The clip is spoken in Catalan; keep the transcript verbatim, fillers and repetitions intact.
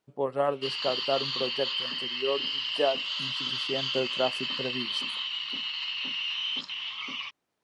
suposar descartar un projecte anterior jutjat insuficient pel tràfic previst.